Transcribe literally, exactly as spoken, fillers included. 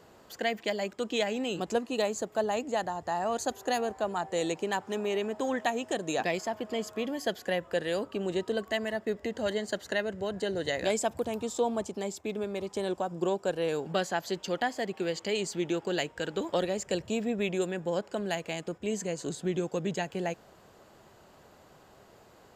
Subscribe किया, like तो किया ही नहीं। मतलब कि गाइस सबका लाइक ज्यादा आता है और सब्सक्राइबर कम आते हैं, लेकिन आपने मेरे में तो उल्टा ही कर दिया। गाइस आप इतना स्पीड में सब्सक्राइब कर रहे हो कि मुझे तो लगता है मेरा फिफ्टी थाउजेंड सब्सक्राइबर बहुत जल्द हो जाएगा। गाइस आपको थैंक यू सो मच, इतना स्पीड में मेरे चैनल को आप ग्रो कर रहे हो। बस आपसे छोटा सा रिक्वेस्ट है, इस वीडियो को लाइक कर दो। और गाइस कल की भी वीडियो में बहुत कम लाइक आए, तो प्लीज गाइस उस वीडियो को भी जाके लाइक